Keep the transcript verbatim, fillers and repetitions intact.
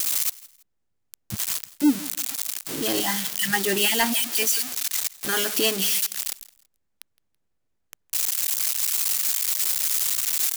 Y la, la mayoría de la gente eso no lo tiene.